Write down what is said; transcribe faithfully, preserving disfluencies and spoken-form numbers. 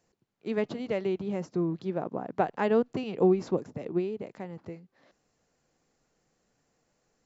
eventually that lady has to give up what but I don't think it always works that way that kind of thing